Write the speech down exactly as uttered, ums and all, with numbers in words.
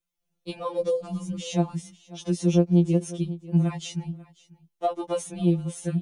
И мама долго возмущалась, что сюжет не детский, мрачный. Папа посмеивался.